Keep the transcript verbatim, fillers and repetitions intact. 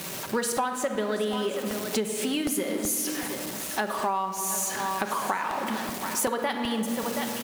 responsibility diffuses across a crowd. So what that means, so what that means